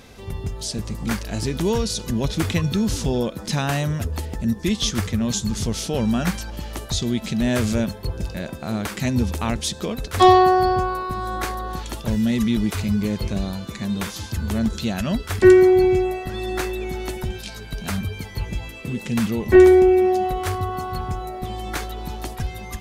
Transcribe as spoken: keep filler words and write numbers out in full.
setting it as it was. What we can do for time and pitch, we can also do for format. So we can have uh, a, a kind of harpsichord, or maybe we can get a kind of grand piano, and we can draw